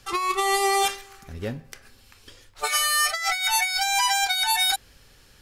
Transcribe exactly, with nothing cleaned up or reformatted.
And again.